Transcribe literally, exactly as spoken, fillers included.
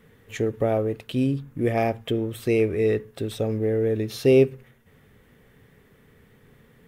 your private key. You have to save it to somewhere really safe.